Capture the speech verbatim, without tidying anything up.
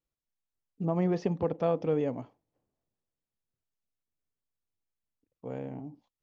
No me hubiese importado otro día más. Fue